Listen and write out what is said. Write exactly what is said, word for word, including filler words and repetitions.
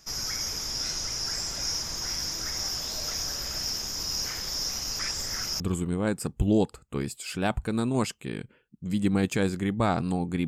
Подразумевается плод, то есть шляпка на ножке, видимая часть гриба, но гриб